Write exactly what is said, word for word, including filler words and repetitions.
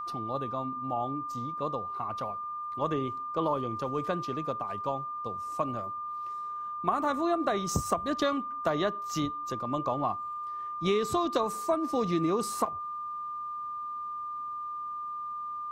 從我哋個網址嗰度下載，我哋個內容就會跟住呢個大綱度分享。馬太福音第十一章第一節就咁樣講話，耶穌就吩咐完了十